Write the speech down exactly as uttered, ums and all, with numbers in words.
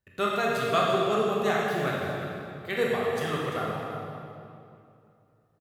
ୱେଟରଟା ଯିବା ପୂର୍ବରୁ ମତେ ଆଖି ମାରିଲା, କେଡ଼େ ବାଜେ ଲୋକଟା ମ!